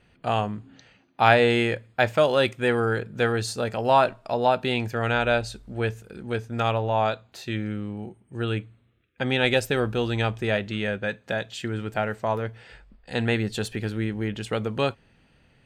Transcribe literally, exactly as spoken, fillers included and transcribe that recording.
Um, I I felt like there were there was like a lot a lot being thrown at us with with not a lot to really. I mean, I guess they were building up the idea that, that she was without her father, and maybe it's just because we we just read the book.